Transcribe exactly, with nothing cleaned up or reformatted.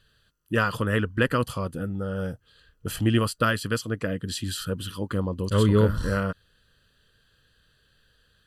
ja, gewoon een hele blackout gehad. En uh, mijn familie was thuis de wedstrijd aan het kijken. Dus die hebben zich ook helemaal doodgeschrokken. Oh joh. Ja.